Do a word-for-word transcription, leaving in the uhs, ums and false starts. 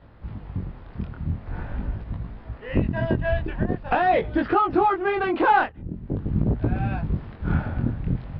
Hey, just come towards me, then cut!